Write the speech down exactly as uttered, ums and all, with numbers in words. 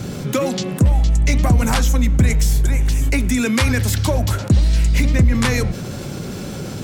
Dood, ik bouw een huis van die bricks. Ik deal hem mee net als coke. Ik neem je mee op